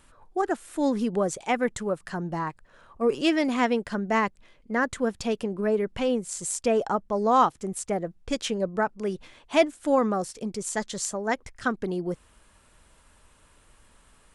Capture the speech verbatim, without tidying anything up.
What a fool he was ever to have come back, or even having come back, not to have taken greater pains to stay up aloft instead of pitching abruptly head foremost into such a select company with